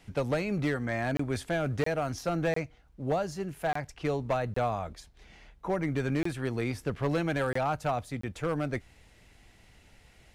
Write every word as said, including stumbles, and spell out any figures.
The Lame Deer man who was found dead on Sunday was in fact killed by dogs. According to the news release, the preliminary autopsy determined the